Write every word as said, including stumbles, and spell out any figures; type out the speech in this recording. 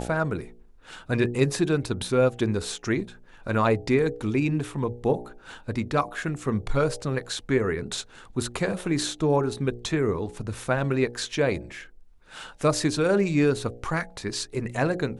family, and an incident observed in the street, an idea gleaned from a book, a deduction from personal experience, was carefully stored as material for the family exchange. Thus his early years of practice in elegant